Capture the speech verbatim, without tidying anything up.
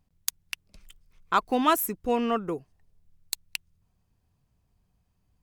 Akoma si pon no do.